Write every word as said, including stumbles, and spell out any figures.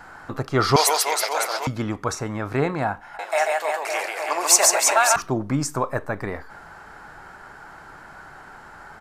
Такие жесткие видели в последнее время, что убийство – это грех.